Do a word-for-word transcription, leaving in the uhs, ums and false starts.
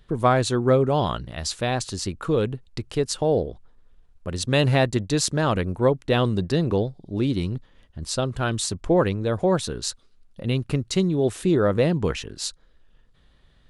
Supervisor rode on as fast as he could to Kit's Hole, but his men had to dismount and grope down the dingle, leading and sometimes supporting their horses, and in continual fear of ambushes.